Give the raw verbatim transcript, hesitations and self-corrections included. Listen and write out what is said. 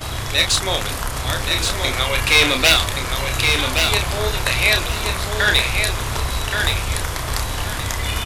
Next moment, Mark next moment, how it came about, how it came about. He had holding the handle, turning, handle, turning.